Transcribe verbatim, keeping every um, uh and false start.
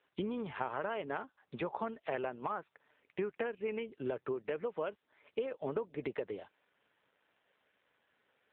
ᱤᱧᱤᱧ ᱦᱟᱦᱟᱲᱟᱭᱮᱱᱟ ᱡᱚᱠᱷᱚᱱ ᱮᱞᱟᱱ mask Twitter ᱨᱤᱱᱤᱡ ᱞᱟᱹᱴᱩ ᱰᱮᱵᱷᱞᱚᱯᱟᱨ ᱮ ᱚᱰᱚᱠ ᱜᱤᱰᱤ ᱠᱟᱫᱮᱭᱟ᱾